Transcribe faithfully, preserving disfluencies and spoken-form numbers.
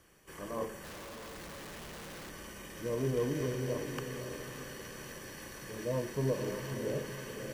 Hello. Yo, we here, we here, we here. Don't pull up.